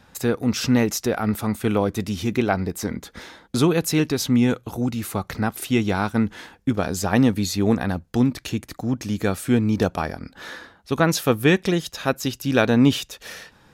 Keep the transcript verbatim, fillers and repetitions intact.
und schnellste Anfang für Leute, die hier gelandet sind. So erzählt es mir Rudi vor knapp vier Jahren über seine Vision einer Bunt-Kickt-Gut-Liga für Niederbayern. So ganz verwirklicht hat sich die leider nicht.